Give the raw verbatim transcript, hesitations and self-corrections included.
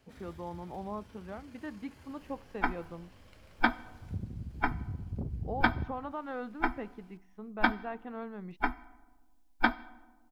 yapıyordu onun, onu hatırlıyorum. Bir de Dixon'u çok seviyordum. O sonradan öldü mü peki Dixon? Ben izlerken ölmemiştim.